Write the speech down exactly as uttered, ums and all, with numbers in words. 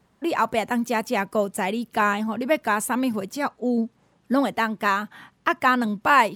你后壁当食食够在你加的吼，你要加啥物货只要有，拢会当加。啊，加两摆